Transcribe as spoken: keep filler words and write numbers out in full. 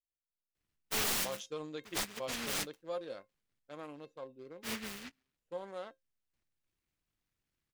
Başlarındaki başlarındaki var ya, hemen ona sallıyorum. Hı hı. Sonra